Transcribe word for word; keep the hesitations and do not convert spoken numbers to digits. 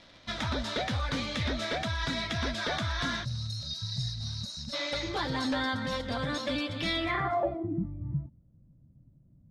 बलमा बेदर देके